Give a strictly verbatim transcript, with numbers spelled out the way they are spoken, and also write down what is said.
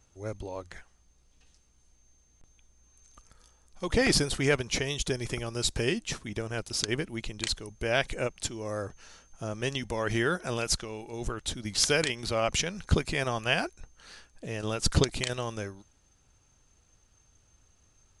weblog. Okay, since we haven't changed anything on this page, we don't have to save it. We can just go back up to our uh, menu bar here, and let's go over to the settings option. Click in on that, and let's click in on the